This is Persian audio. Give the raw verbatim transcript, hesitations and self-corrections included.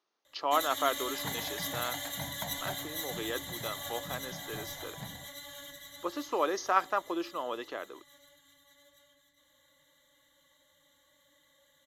چهار نفر دورشون نشستن. من تو این موقعیت بودم، واقعا استرس داره. واسه سوالای سختم خودشون آماده کرده بود.